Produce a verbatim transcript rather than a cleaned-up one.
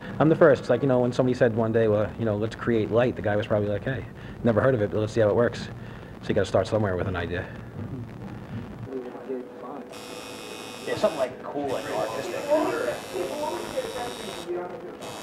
I'm the first. It's like, you know, when somebody said one day, well, you know, let's create light, the guy was probably like, hey, never heard of it, but let's see how it works. So you got to start somewhere with an idea. Yeah, something like cool and artistic.